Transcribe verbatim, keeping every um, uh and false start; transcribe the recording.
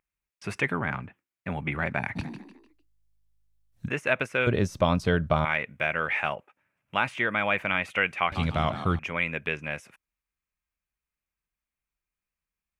So stick around, and we'll be right back. This episode is sponsored by BetterHelp. Last year, my wife and I started talking about her joining the business.